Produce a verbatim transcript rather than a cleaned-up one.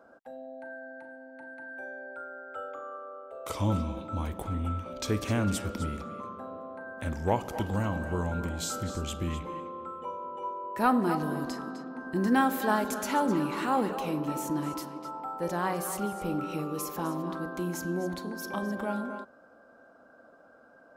Come, my queen, take hands with me, and rock the ground whereon these sleepers be. Come, my lord, and in our flight tell me how it came this night that I sleeping here was found with these mortals on the ground.